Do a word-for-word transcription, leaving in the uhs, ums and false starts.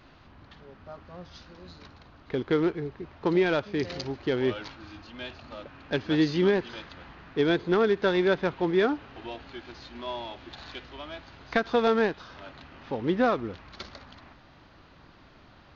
Pas grand chose. Quelques... Combien elle a fait, ouais. vous qui avez? Ouais, elle faisait dix mètres. Elle faisait dix mètres. dix mètres ouais. Et maintenant, elle est arrivée à faire combien? Oh, bah, on fait facilement on fait quatre-vingts mètres. quatre-vingts mètres ouais. Formidable.